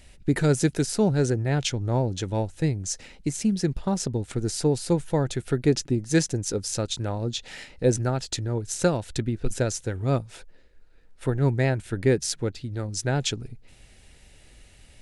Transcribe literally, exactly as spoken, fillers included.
Because if the soul has a natural knowledge of all things, it seems impossible for the soul so far to forget the existence of such knowledge as not to know itself to be possessed thereof. For no man forgets what he knows naturally.